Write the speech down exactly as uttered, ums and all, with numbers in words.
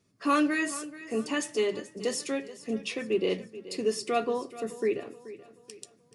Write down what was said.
Congress, contested district contributed to the struggle for freedom.